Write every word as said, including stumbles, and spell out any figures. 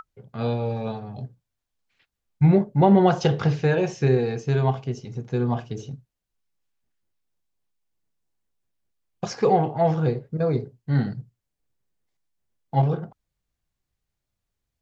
Euh, moi, moi, ma matière préférée, c'est, c'est le marketing. C'était le marketing. Parce que en, en vrai, mais oui, hmm, en vrai,